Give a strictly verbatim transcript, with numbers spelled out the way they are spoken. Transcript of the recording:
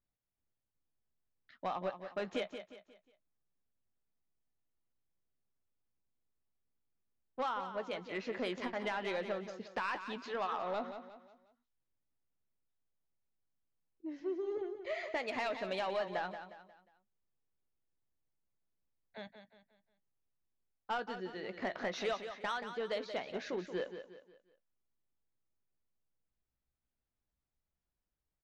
我我我姐，哇，我简直是可以参加这个就答题之王了。那你还有什么要问的？嗯嗯嗯嗯。哦，对对对，很很实用。然后你就得选一个数字。